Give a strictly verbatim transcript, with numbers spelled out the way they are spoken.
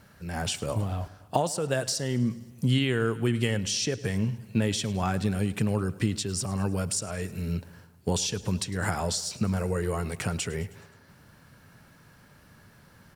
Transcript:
Nashville. Wow. Also that same year, we began shipping nationwide. You know, you can order peaches on our website and we'll ship them to your house no matter where you are in the country.